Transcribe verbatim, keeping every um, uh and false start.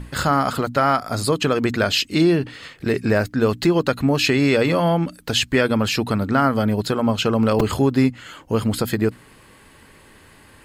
איך ההחלטה הזאת של הריבית להשאיר, להותיר אותה כמו שהיא היום, תשפיע גם על שוק הנדל"ן, ואני רוצה לומר שלום לאורי חודי, עורך מוסף ידיעות.